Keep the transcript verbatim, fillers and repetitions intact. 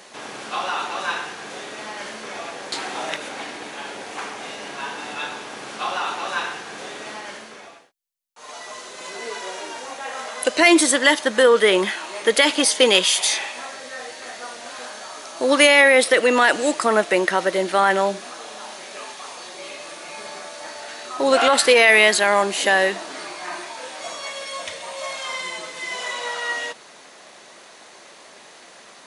The painters have left the building. The deck is finished. All the areas that we might walk on have been covered in vinyl. All the glossy areas are on show.